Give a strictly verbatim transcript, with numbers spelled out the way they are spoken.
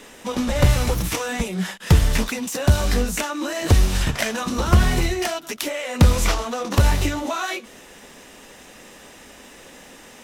I'm a man with a flame, you can tell cause I'm lit, and I'm lighting up the candles on a black and white.